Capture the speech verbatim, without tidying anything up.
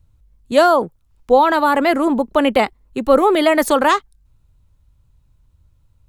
யோவ், போன வாரமே room book பண்ணிட்டேன். இப்போ ரூம் இல்லன்னு சொல்ற?